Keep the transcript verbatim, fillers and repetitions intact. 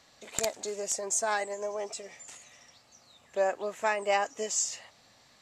You can't do this inside in the winter. But we'll find out. This